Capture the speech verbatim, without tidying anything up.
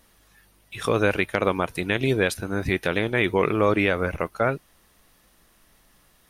Hijo de Riccardo Martinelli, de ascendencia italiana, y Gloria Berrocal.